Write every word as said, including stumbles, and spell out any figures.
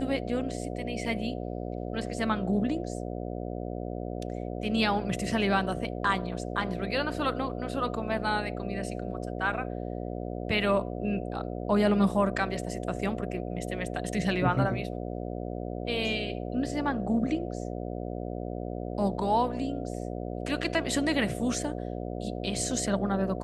tuve, yo no sé si tenéis allí unos que se llaman goblins. Tenía un, me estoy salivando hace años, años, porque yo no solo, no, no solo comer nada de comida así como chatarra, pero mm, hoy a lo mejor cambia esta situación porque me estoy, me está, estoy salivando ahora mismo. Eh, unos se llaman goblins o goblins, creo que también son de Grefusa, y eso si alguna vez lo